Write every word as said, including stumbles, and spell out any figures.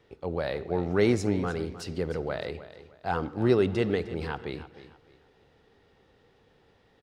away or raising money to give it away um, really did make me happy.